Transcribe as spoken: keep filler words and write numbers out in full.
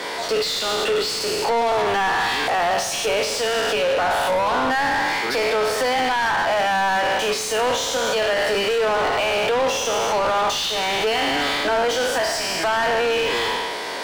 στήξεων τουριστικών ε, σχέσεων και επαφών και το θέμα ε, της θεώρησης των διαβατηρίων εντός των χωρών Σέγγεν νομίζω θα συμβάλλει